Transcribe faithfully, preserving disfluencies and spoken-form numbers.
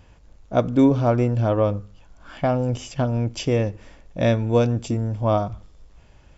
Abdul Halim Haron Hang Chang Chieh and Wen Jinhua